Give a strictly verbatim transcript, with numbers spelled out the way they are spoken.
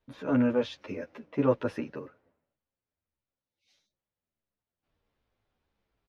universitet till åtta sidor.